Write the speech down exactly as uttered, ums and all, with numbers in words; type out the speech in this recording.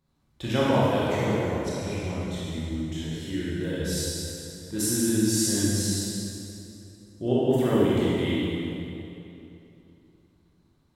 To jump off that trailer parks, I just want to to hear this. This is since we'll we'll throw a week in date.